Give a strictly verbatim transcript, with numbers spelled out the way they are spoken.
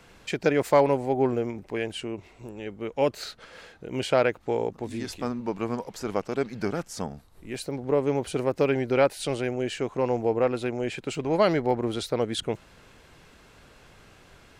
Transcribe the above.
Teriofauną w ogólnym pojęciu, jakby od myszarek po, po wilki. Jest pan bobrowym obserwatorem i doradcą. Jestem bobrowym obserwatorem i doradcą, zajmuję się ochroną bobra, ale zajmuję się też odłowami bobrów ze stanowiską.